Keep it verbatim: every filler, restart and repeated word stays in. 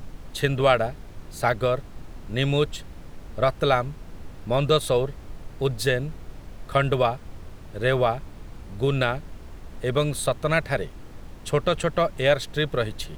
छिंदवाड़ा, सागर, नीमुच, रतलाम, मंदसौर, उज्जैन, खंडवा, रेवा, गुना एवं सतना ठारे छोट छोट एयर स्ट्रिप रहिछि।